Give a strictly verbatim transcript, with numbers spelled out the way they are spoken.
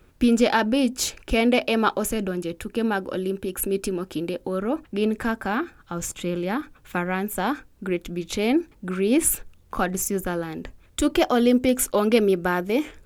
Pinje abich kende ema osedonje tuke mag Olympics mitimo kinde oro gin kaka Australia, Faransa, Great Britain, Greece kod Switzerland. Tuke Olympics onge mibadhi